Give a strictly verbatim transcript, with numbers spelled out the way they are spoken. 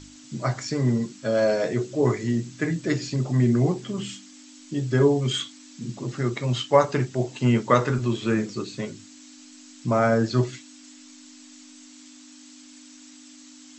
assim, é, eu corri trinta e cinco minutos e deu uns, foi o que, uns quatro e pouquinho, quatro e duzentos, assim. Mas eu